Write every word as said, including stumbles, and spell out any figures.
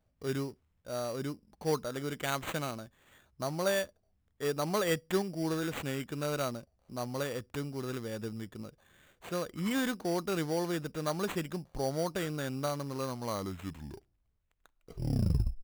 ഒരു ഒരു കോട്ട് അല്ലെങ്കിൽ ഒരു ക്യാപ്ഷനാണ്. നമ്മളെ നമ്മൾ ഏറ്റവും കൂടുതൽ സ്നേഹിക്കുന്നവരാണ് നമ്മളെ ഏറ്റവും കൂടുതൽ വേദനിപ്പിക്കുന്നത്. സോ ഈ ഒരു കോട്ട് റിവോൾവ് ചെയ്തിട്ട് നമ്മൾ ശരിക്കും പ്രൊമോട്ട് ചെയ്യുന്ന എന്താണെന്നുള്ളത് നമ്മൾ ആലോചിച്ചിട്ടുള്ളൂ.